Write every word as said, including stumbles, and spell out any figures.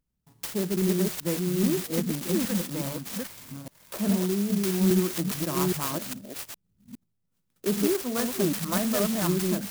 activities that you in the infinite world can leave you exhausted. If you've listened to my most